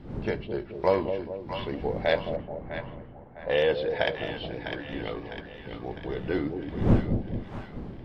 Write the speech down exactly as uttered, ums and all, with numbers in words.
catch the explosion, see what happens. As it happens, and you know what we'll do.